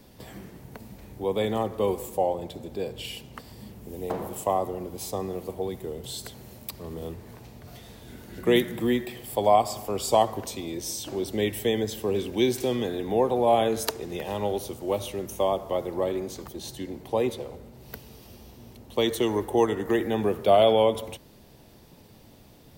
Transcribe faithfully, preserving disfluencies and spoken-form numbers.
will they not both fall into the ditch? In the name of the Father, and of the Son, and of the Holy Ghost. Amen. The great Greek philosopher Socrates was made famous for his wisdom and immortalized in the annals of Western thought by the writings of his student Plato. Plato recorded a great number of dialogues between